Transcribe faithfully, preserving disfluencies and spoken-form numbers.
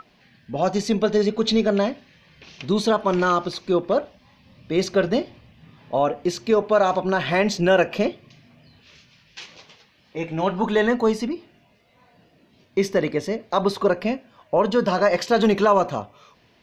बहुत ही सिंपल तरीके से, कुछ नहीं करना है। दूसरा पन्ना आप इसके ऊपर पेस्ट कर दें और इसके ऊपर आप अपना हैंड्स न रखें। एक नोटबुक ले लें कोई सी भी, इस तरीके से अब उसको रखें और जो धागा एक्स्ट्रा जो निकला हुआ था